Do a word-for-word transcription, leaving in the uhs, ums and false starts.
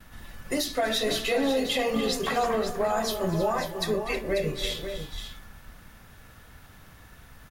This process generally changes the colour of rice from white to a bit reddish.